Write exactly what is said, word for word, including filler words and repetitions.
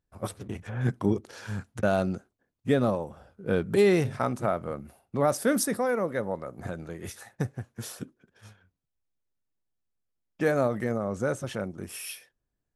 Okay, gut. Dann, genau. Äh, B, handhaben. Du hast fünfzig Euro gewonnen, Henry. Genau, genau, selbstverständlich.